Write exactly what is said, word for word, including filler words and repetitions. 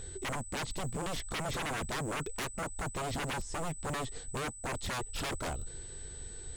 এবং পাঁচটি পুলিশ কমিশনারেটে মোট এক লক্ষ তেইশ হাজার সিভিক পুলিশ নিয়োগ করছে সরকার।